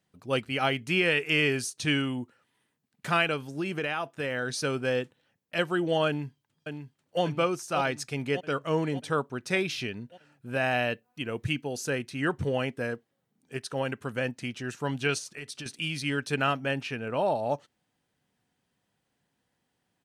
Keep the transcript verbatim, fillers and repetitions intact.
Like, the idea is to kind of leave it out there so that everyone on both sides can get their own interpretation, that, you know, people say, to your point, that it's going to prevent teachers from just, it's just easier to not mention at all.